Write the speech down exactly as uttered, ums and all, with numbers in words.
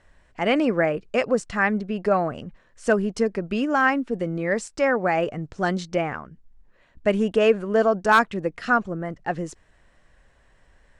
At any rate, it was time to be going, so he took a beeline for the nearest stairway and plunged down. But he gave the little doctor the compliment of his